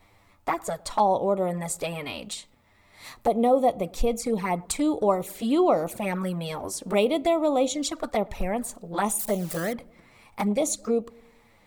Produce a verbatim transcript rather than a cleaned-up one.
That's a tall order in this day and age. But know that the kids who had two or fewer family meals rated their relationship with their parents less than good, and this group